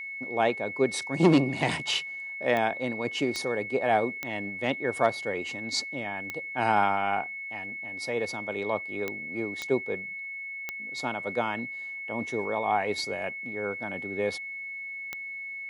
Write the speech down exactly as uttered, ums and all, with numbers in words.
like a good screaming match uh, in which you sort of get out and vent your frustrations and uh, and and say to somebody, look, you you stupid son of a gun, don't you realize that you're going to do this?